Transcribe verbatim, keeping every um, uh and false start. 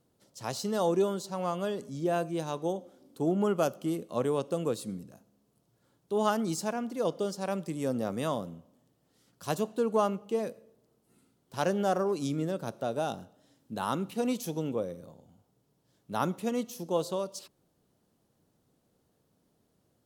자신의 어려운 상황을 이야기하고 도움을 받기 어려웠던 것입니다. 또한 이 사람들이 어떤 사람들이었냐면 가족들과 함께 다른 나라로 이민을 갔다가 남편이 죽은 거예요. 남편이 죽어서